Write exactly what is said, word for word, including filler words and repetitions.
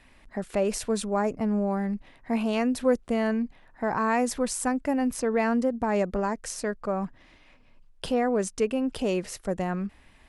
Her face was white and worn, her hands were thin, her eyes were sunken and surrounded by a black circle. Care was digging caves for them.